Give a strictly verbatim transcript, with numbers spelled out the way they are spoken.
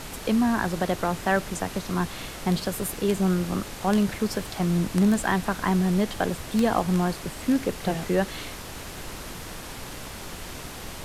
immer, also bei der Brow Therapy sage ich immer, Mensch, das ist eh so ein, so ein All-Inclusive-Termin. Nimm es einfach einmal mit, weil es dir auch ein neues Gefühl gibt dafür. Ja.